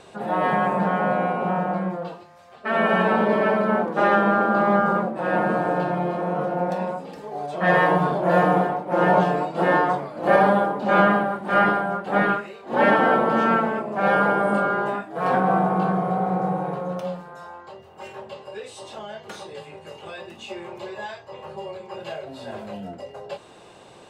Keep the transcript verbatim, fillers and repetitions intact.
This time, see if you can play the tune without calling the notes out.